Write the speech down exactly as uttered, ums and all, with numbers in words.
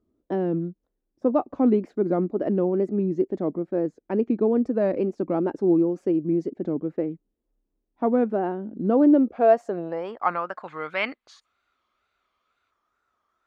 Um, so I've got colleagues, for example, that are known as music photographers. And if you go onto their Instagram, that's all you'll see, music photography. However, knowing them personally, I know the cover events.